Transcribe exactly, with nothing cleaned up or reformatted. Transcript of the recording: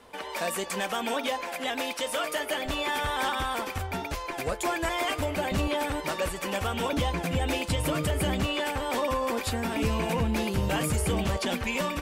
Gazeti namba moja la michezo Tanzania, watu wanayagongania. Magazeti namba moja ya michezo Tanzania, oh chayoni, basi soma Champion.